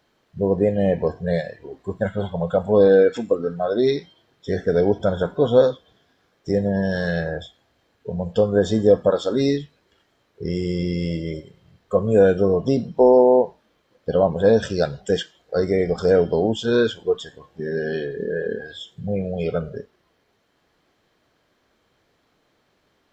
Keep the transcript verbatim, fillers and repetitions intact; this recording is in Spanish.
Luego tiene, pues, tiene, pues tienes cosas como el campo de fútbol del Madrid, si es que te gustan esas cosas. Tienes un montón de sitios para salir y comida de todo tipo, pero vamos, es gigantesco. Hay que coger autobuses o coche porque es muy, muy grande.